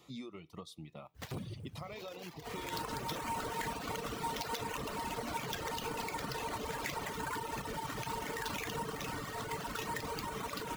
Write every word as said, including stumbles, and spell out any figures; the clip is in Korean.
이유를 들었습니다. 이 탄핵안은 국회의원